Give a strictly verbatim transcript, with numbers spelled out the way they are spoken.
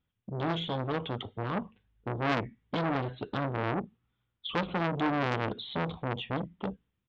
deux cent vingt-trois rue Ignace Avau, soixante-deux mille cent trente-huit